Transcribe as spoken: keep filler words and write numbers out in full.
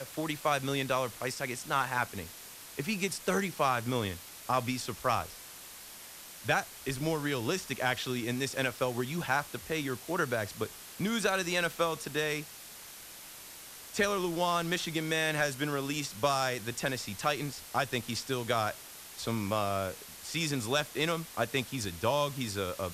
a forty-five million dollars price tag. It's not happening. If he gets thirty-five million dollars, I'll be surprised. That is more realistic, actually, in this N F L where you have to pay your quarterbacks. But news out of the N F L today, Taylor Lewan, Michigan man, has been released by the Tennessee Titans. I think he's still got some uh, seasons left in him. I think he's a dog. He's a, a